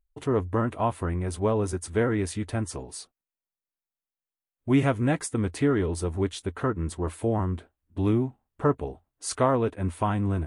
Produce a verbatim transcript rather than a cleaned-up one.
altar of burnt offering as well as its various utensils. We have next the materials of which the curtains were formed: blue, purple, scarlet and fine linen.